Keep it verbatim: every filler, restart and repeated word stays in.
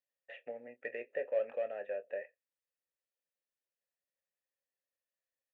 Moment पे देखते हैं कौन कौन आ जाता है।